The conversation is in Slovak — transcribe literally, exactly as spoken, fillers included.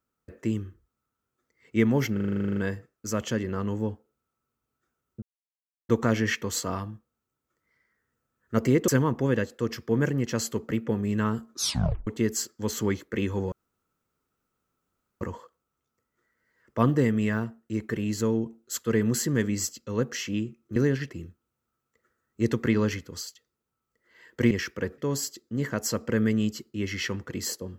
tým. Je možné začať na novo? Dokážeš to sám? Na tieto chcem vám povedať to, čo pomerne často pripomína otec vo svojich príhovoroch. Pandémia je krízou, z ktorej musíme vyjsť lepší, príležitým. Je to príležitosť. Príliš pretosť nechať sa premeniť Ježišom Kristom.